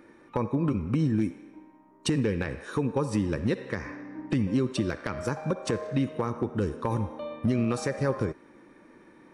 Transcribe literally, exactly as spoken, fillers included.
con cũng đừng bi lụy. Trên đời này không có gì là nhất cả. Tình yêu chỉ là cảm giác bất chợt đi qua cuộc đời con, nhưng nó sẽ theo thời